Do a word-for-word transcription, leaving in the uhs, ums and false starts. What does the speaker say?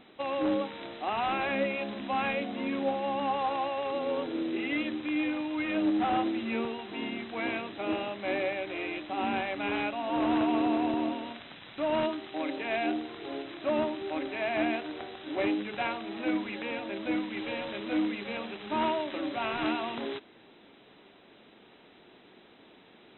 I invite you all. If you will come, you'll be welcome anytime at all. Don't forget, don't forget, when you're down in Louisville, in Louisville, in Louisville, just call around.